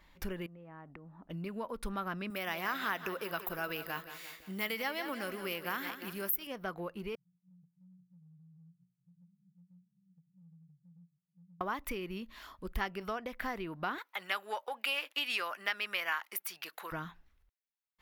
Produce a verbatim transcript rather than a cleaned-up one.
turere-inĩ ya andũ nĩguo ũtũmaga mĩmera ya handũ ĩgakũra wega na rĩrĩa wĩ mũnoru wega irio cigethagwo irĩ wa tĩri ũtangĩthondeka rĩũmba naguo ũngĩ irio na mĩmera itingĩkũra.